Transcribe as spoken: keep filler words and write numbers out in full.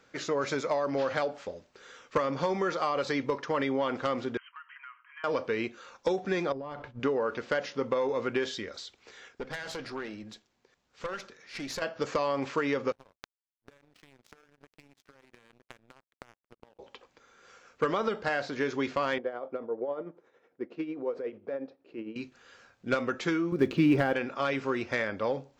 sources are more helpful. From Homer's Odyssey, Book twenty-one, comes a description of Penelope opening a locked door to fetch the bow of Odysseus. The passage reads, "First she set the thong free of the hook, then she inserted the key straight in and knocked back the bolt." From other passages we find out, number one, the key was a bent key. Number two, the key had an ivory handle.